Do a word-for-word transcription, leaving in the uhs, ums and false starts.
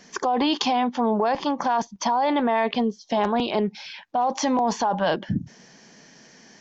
Scotti came from a working-class Italian-American family in a Baltimore suburb.